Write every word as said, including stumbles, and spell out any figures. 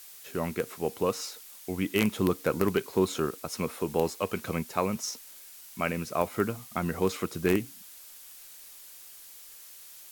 here on Get Football Plus, where we aim to look that little bit closer at some of football's up-and-coming talents. My name is Alfred. I'm your host for today.